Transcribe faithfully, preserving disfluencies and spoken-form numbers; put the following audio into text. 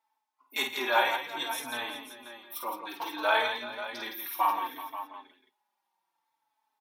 It derived its name from the Delisle family.